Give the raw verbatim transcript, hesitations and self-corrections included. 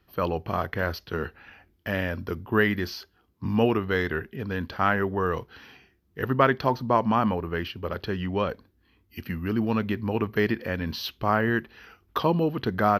fellow podcaster and the greatest motivator in the entire world. Everybody talks about my motivation, but I tell you what, if you really want to get motivated and inspired, come over to God